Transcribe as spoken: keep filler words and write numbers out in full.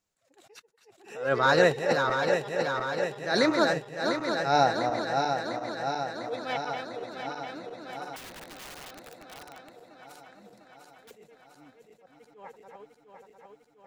अरे भाग रहे भाग रहे भाग रहे जाली में जाली में हां हां हां